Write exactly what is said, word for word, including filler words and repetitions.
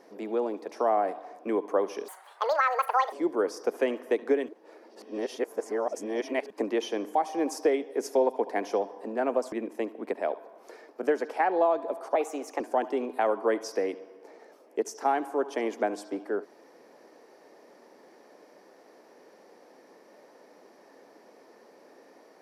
Be willing to try new approaches. And meanwhile, we must avoid hubris to think that good condition. Washington State is full of potential, and none of us didn't think we could help. But there's a catalog of crises confronting our great state. It's time for a change, Madam Speaker.